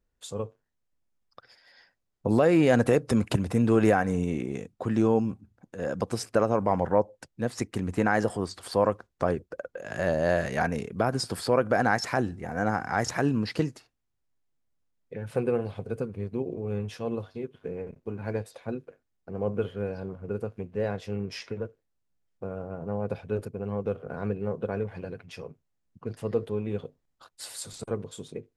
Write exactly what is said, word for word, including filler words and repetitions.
بصراحة. والله انا تعبت من الكلمتين دول يعني كل يوم. آه، بتصل ثلاث اربع مرات نفس الكلمتين، عايز اخد استفسارك. طيب آه يعني بعد استفسارك بقى انا عايز حل، يعني انا عايز حل لمشكلتي. يا فندم، أنا مع حضرتك بهدوء وإن شاء الله خير. آه، كل حاجة هتتحل. أنا مقدر آه، إن حضرتك متضايق عشان المشكلة، فأنا وعد حضرتك إن أنا هقدر أعمل اللي أنا أقدر عليه وأحلها لك إن شاء الله. ممكن تفضل تقول لي استفسارك بخصوص إيه؟